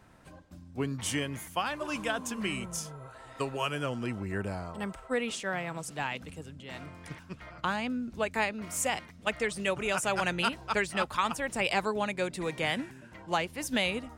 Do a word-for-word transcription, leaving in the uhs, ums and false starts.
when Jen finally got to meet the one and only Weird Al. And I'm pretty sure I almost died because of Jen. I'm like, I'm set. Like, there's nobody else I want to meet. There's no concerts I ever want to go to again. Life is made.